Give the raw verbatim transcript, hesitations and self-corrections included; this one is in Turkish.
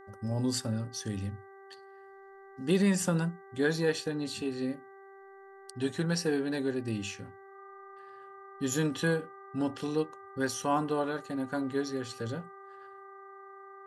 Onu sana söyleyeyim. Bir insanın gözyaşlarının içeriği dökülme sebebine göre değişiyor. Üzüntü, mutluluk ve soğan doğrarken akan gözyaşları